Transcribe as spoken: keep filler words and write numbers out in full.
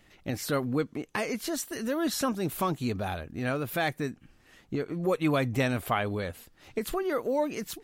and start whipping. It's just, there is something funky about it. You know, the fact that you know, what you identify with. It's when you're, or, it's